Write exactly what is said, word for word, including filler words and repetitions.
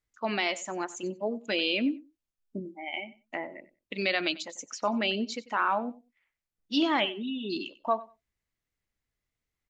começam a se envolver, né, eh, primeiramente é sexualmente e tal, e aí qual